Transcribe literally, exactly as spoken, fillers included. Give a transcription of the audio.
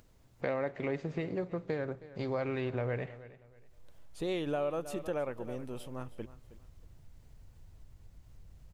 Pero ahora que lo hice, sí, yo creo que igual y la veré. Sí, la verdad sí te la recomiendo, es una película